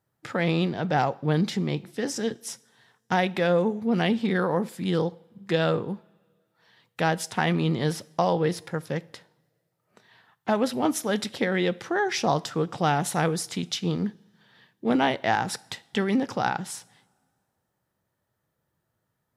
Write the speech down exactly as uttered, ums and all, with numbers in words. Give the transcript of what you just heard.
praying about when to make visits. I go when I hear or feel go. God's timing is always perfect. I was once led to carry a prayer shawl to a class I was teaching. When I asked during the class